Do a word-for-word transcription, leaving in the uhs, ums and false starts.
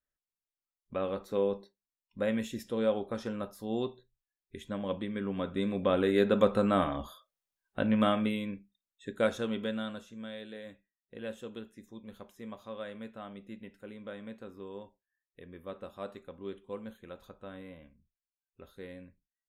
בארצות בהם יש היסטוריה ארוכה של נצרות, ישנם רבים מלומדים ובעלי ידע בתנ"ך. אני מאמין שכאשר מבין האנשים האלה, אלה אשר ברציפות מחפשים אחר האמת האמיתית נתקלים באמת הזו, הם בבת אחת יקבלו את כל מחילת חטאיהם. לכן,